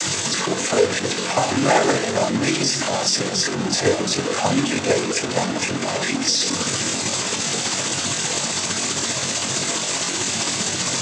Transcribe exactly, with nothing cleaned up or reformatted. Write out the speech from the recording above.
focus primarily on these classes in terms of conjugate functionalities.